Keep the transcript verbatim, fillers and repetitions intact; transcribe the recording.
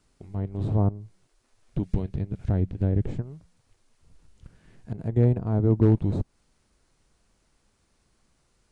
minus one to point in the right direction. And again I will go to